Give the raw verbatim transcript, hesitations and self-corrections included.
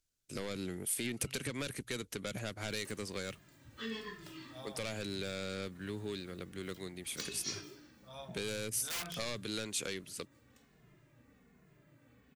اللي هو ال- في انت بتركب مركب كده، بتبقى رحله بحريه كده صغيره، وانت رايح البلو هول ولا بلو لاجون، دي مش فاكر اسمها. اه بس باللانش. اه باللانش، ايوه بالظبط.